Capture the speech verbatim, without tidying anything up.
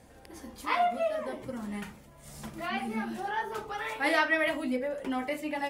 सच्ची बहुत ज्यादा पुराना है। गाइस हम थोड़ा सा ऊपर आएंगे। भाई आपने मेरे हुलिये पे नोटिस नहीं करना,